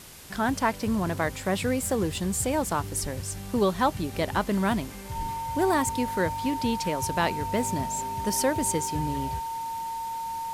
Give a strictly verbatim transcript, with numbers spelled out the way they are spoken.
contacting one of our Treasury Solutions sales officers who will help you get up and running. We'll ask you for a few details about your business, the services you need,